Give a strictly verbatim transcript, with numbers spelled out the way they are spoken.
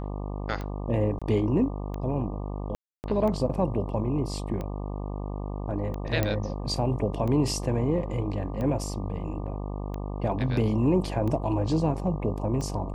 e, beynin, tamam mı? Olarak zaten dopamini istiyor. Hani Evet. e, sen dopamin istemeyi engelleyemezsin beyninden. Ya bu Evet. beyninin kendi amacı zaten dopamin salgılamak.